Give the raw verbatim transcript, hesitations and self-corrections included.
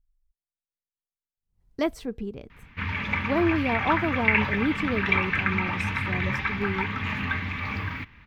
Let's repeat it. When we are overwhelmed and need to regulate our nervous systems, we